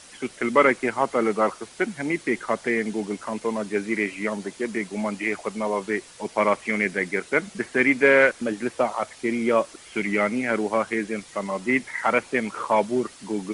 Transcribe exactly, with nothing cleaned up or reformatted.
تلبرکی هاتا لدارخستن همی پیک هاتین گوگل کانتونا جزیره جیان دکه به گمان جه خودنا و اپراسیون دگرتن بسری ده مجلس عسکری سوریانی هروها هیزن سنادید حرسن خابور گوگل